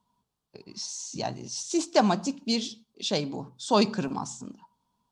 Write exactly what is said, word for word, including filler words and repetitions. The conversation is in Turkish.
Yani sistematik bir şey bu. Soykırım aslında.